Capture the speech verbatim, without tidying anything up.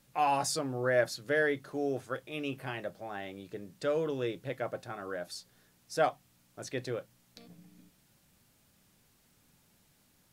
awesome riffs. Very cool for any kind of playing. You can totally pick up a ton of riffs. So let's get to it.